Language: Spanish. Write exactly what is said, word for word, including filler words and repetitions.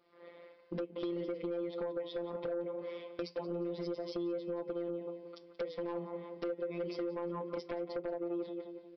de quien les define a ellos como persona. Pero bueno, esto no sé si es así, es una opinión personal, pero creo que el ser humano está hecho para vivir